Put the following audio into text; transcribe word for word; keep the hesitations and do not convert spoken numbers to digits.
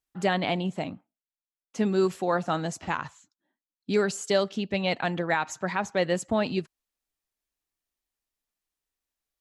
done anything to move forth on this path. You are still keeping it under wraps. Perhaps by this point, you've